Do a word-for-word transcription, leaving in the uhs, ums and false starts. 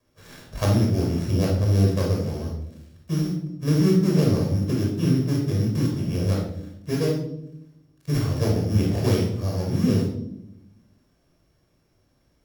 他并不需要他们找个什么，就是有些事在我们这个这之前这几年啊，觉得就好像我们也会啊，我们也